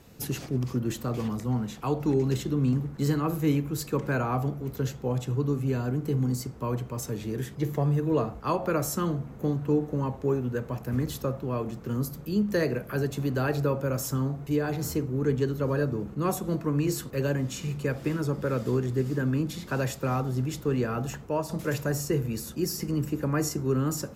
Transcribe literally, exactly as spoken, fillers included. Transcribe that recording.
Público do Estado do Amazonas autuou neste domingo dezenove veículos que operavam o transporte rodoviário intermunicipal de passageiros de forma irregular. A operação contou com o apoio do Departamento Estadual de Trânsito e integra as atividades da Operação Viagem Segura Dia do Trabalhador. Nosso compromisso é garantir que apenas operadores devidamente cadastrados e vistoriados possam prestar esse serviço. Isso significa mais segurança